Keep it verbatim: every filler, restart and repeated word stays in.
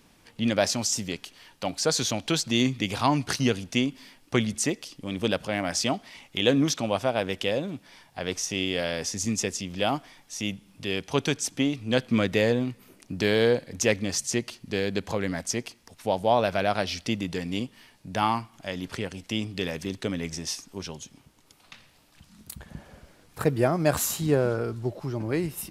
l'innovation civique. Donc ça, ce sont tous des, des grandes priorités politiques au niveau de la programmation. Et là, nous, ce qu'on va faire avec elle, avec ces, euh, ces initiatives-là, c'est de prototyper notre modèle de diagnostic de, de problématiques pour pouvoir voir la valeur ajoutée des données dans euh, les priorités de la ville comme elle existe aujourd'hui. Très bien, merci euh, beaucoup Jean-Noé.